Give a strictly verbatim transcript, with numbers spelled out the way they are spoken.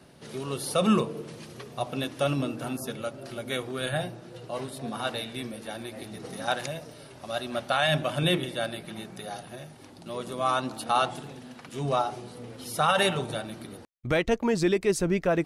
कि वो लोग सब लोग अपने तन मन धन से लग, लगे हुए हैं और उस महारैली में जाने के लिए तैयार हैं। हमारी माताएं बहनें भी जाने के लिए तैयार हैं। नौजवान, छात्र, युवा, सारे लोग जाने के लिए। बैठक में जिले के सभी कार्य